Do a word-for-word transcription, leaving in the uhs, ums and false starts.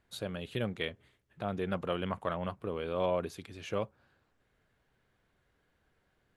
no sé, me dijeron que estaban teniendo problemas con algunos proveedores y qué sé yo.